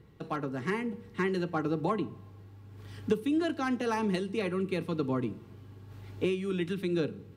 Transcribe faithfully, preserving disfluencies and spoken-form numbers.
a part of the hand, hand is a part of the body. The finger can't tell I am healthy, I don't care for the body. Hey, you little finger,